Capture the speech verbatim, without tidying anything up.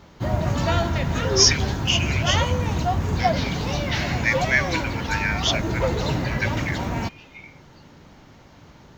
Según su ilusión, de nuevo en la batalla de Osaka, el demonio